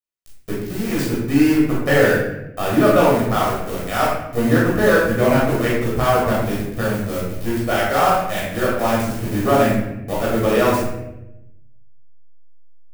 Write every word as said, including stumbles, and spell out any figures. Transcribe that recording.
The key is to be prepared. Uh, you don't know when your power is going out. When you're prepared, you don't have to wait for the power company to turn the juice back on, and your appliances can be running while everybody else is.